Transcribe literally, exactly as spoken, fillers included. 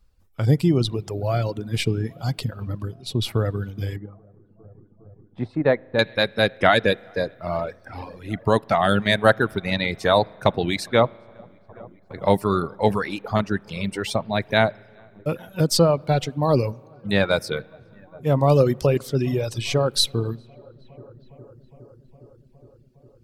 I think he was with the Wild initially. I can't remember. This was forever and a day ago. Did you see that that that, that guy that that uh, oh, he broke the Ironman record for the N H L a couple of weeks ago? Like over over eight hundred games or something like that. Uh, that's uh, Patrick Marleau. Yeah, that's it. Yeah, Marleau. He played for the uh, the Sharks for